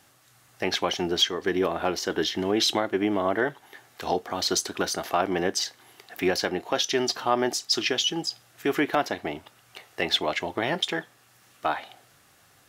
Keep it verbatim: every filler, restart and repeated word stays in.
Thanks for watching this short video on how to set up the Genoa Smart Baby Monitor. The whole process took less than five minutes. If you guys have any questions, comments, suggestions, feel free to contact me. Thanks for watching Walker Hamster. Bye.